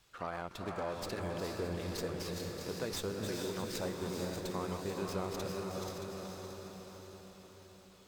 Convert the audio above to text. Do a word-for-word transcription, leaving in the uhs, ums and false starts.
Cry out to the gods to have they burn incense, but they certainly will not save them at the time of their disaster.